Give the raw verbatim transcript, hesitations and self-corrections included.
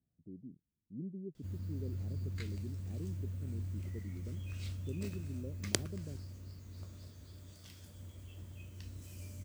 தேதி இந்திய சுற்றுச்சூழல் அறக்கட்டளையின் அருண் கிருஷ்ணமூர்த்தி உதவியுடன் சென்னையில் உள்ள மாதம்பாக்கம்